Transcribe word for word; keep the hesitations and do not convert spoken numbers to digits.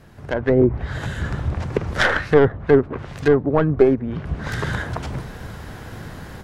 that they they're they're they're one baby.